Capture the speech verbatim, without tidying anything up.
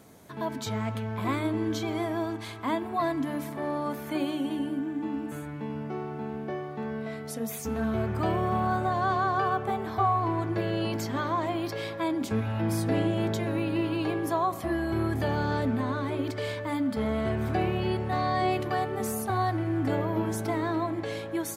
of Jack and Jill and wonderful things. So snuggle up and hold me tight and dream sweet dreams all through the night. And every night when the sun goes down, you'll